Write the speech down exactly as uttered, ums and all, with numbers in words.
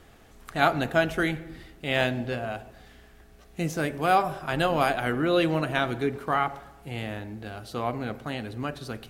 out in the country, and uh, he's like, well, I know I, I really want to have a good crop, and uh, so I'm going to plant as much as I